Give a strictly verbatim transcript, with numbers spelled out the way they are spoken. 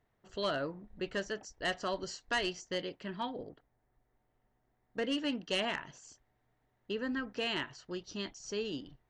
flow because it's, that's all the space that it can hold. But even gas, even though gas we can't see